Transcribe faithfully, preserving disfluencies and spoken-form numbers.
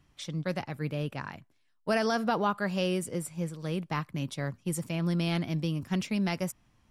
for the everyday guy. What I love about Walker Hayes is his laid-back nature. He's a family man, and being a country mega